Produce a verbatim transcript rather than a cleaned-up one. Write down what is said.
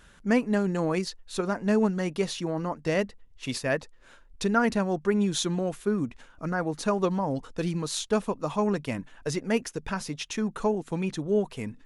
"Make no noise, so that no one may guess you are not dead," she said. "Tonight I will bring you some more food, and I will tell the mole that he must stuff up the hole again, as it makes the passage too cold for me to walk in."